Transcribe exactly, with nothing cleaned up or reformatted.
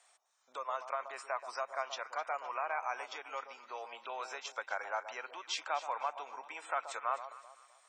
Donald Trump este acuzat că a încercat anularea alegerilor din două mii douăzeci pe care le-a pierdut și că a format un grup infracțional